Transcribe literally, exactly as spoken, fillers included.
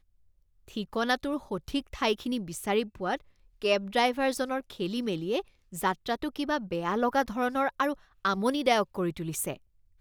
ঠিকনাটোৰ সঠিক ঠাইখিনি বিচাৰি পোৱাত কেব ড্ৰাইভাৰজনৰ খেলিমেলিয়ে যাত্ৰাটো কিবা বেয়া লগা ধৰণৰ আৰু আমনিদায়ক কৰি তুলিছে!